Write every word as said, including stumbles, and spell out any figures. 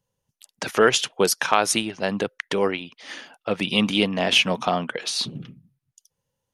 The first was Kazi Lhendup Dorji of the Indian National Congress.